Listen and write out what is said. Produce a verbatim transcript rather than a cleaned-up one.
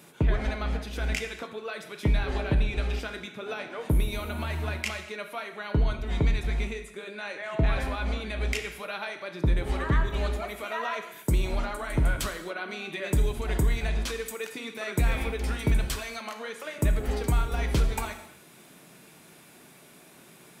Women in my picture trying to get a couple likes, but you're not what I need, I'm just trying to be polite. Me on the mic like Mike in a fight, round one, three minutes, making hits, good night. That's why me never did it for the hype, I just did it for the people doing twenty-five to life. Mean what I write, write what I mean, didn't do it for the green, I just did it for the team. Thank God for the dream and the bling on my wrist. Never picture my life looking like